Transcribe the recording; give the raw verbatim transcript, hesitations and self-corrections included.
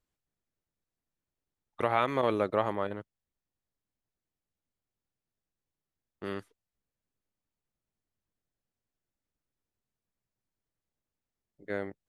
جراحة عامة ولا جراحة معينة؟ مم. جامد.